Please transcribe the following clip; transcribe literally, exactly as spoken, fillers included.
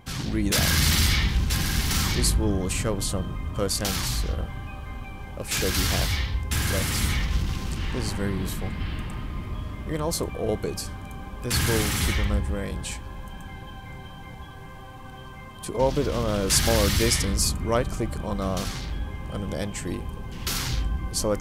relapse. This will show some percent uh, of shield you have left. This is very useful. You can also orbit. This will keep them at range. To orbit on a smaller distance, right click on a on an entry, select